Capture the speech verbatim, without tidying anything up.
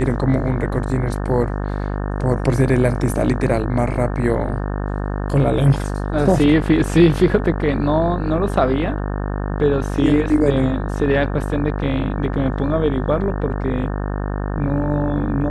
dieron como un récord Guinness por, por, por ser el artista literal más rápido con la lengua. Ah, sí, fí- sí, fíjate que no, no lo sabía, pero sí, Y este, averiguaron. sería cuestión de que, de que me ponga a averiguarlo porque no, no